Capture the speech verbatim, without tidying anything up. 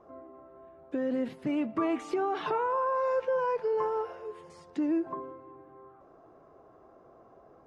But if he breaks your heart like loves do,